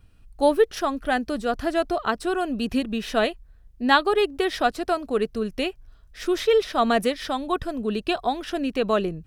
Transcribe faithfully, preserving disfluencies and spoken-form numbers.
Covid সংক্রান্ত যথাযথ আচরণবিধির বিষয়ে নাগরিকদের সচেতন করে তুলতে সুশীল সমাজের সংগঠনগুলিকে অংশ নিতে বলেন।